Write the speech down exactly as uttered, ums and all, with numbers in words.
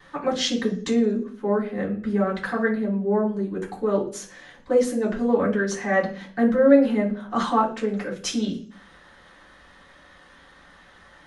Not much she could do for him beyond covering him warmly with quilts, placing a pillow under his head, and brewing him a hot drink of tea.